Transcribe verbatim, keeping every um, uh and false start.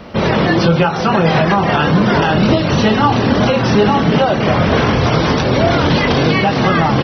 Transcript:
Ce garçon est vraiment un, un excellent, excellent pilote. quatre-vingts.